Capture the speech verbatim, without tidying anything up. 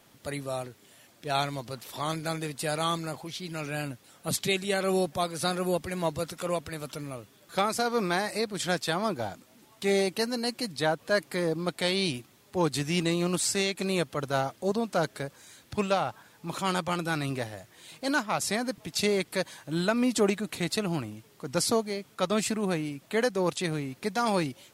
परिवार प्यार मुहब्बत खानदान दे विच आराम नाल खुशी नाल रहन। आस्ट्रेलिया रहो, पाकिस्तान रहो, अपनी मुहब्बत करो अपने वतन नाल। खान साहब मैं ये पूछना चाहांगा कि कहंदे ने कि जद तक मकई भुजदी नहीं, उन्होंने सेक नहीं अपड़दा, उदों तक फुल्ला मखाना बनता नहीं गा है। इन्हां हासियां दे पिछे एक लम्मी चौड़ी कोई खेचल होनी, कोई दसोगे कदों शुरू हुई, किहड़े दौर च हुई, किदां हुई,